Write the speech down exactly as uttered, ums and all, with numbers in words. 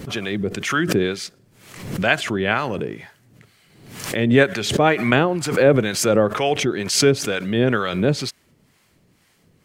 But the truth is, that's reality. And yet, despite mountains of evidence that our culture insists that men are unnecessary,